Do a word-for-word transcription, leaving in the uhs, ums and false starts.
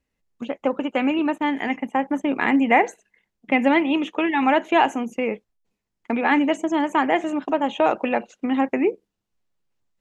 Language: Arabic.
مش طب كنت تعملي مثلا، انا كان ساعات مثلا يبقى عندي درس. كان زمان ايه، مش كل العمارات فيها اسانسير. كان بيبقى عندي درس مثلا، الناس عندها درس لازم اخبط على الشقق كلها. كنت بتعملي الحركه دي؟